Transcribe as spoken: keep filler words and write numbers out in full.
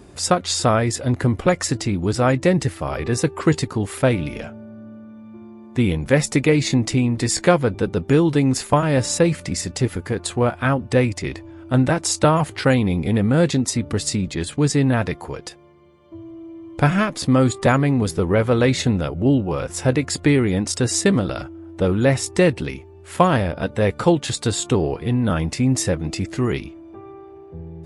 Such size and complexity was identified as a critical failure. The investigation team discovered that the building's fire safety certificates were outdated, and that staff training in emergency procedures was inadequate. Perhaps most damning was the revelation that Woolworths had experienced a similar, though less deadly, fire at their Colchester store in nineteen seventy-three.